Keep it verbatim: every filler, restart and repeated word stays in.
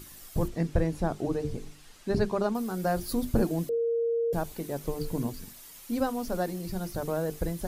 por, en Prensa U D G. Les recordamos mandar sus preguntas que ya todos conocen. Y vamos a dar inicio a nuestra rueda de prensa